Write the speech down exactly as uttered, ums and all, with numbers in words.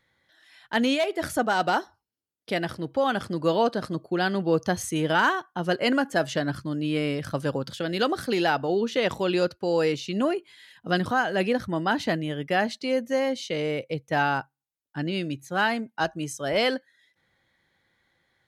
אני אהיה איתך סבבה, כי אנחנו פה, אנחנו גרות, אנחנו כולנו באותה סירה, אבל אין מצב שאנחנו נהיה חברות. עכשיו, אני לא מכלילה, ברור שיכול להיות פה שינוי, אבל אני יכולה להגיד לך ממש שאני הרגשתי את זה, שאת ה... אני ממצרים, את מישראל,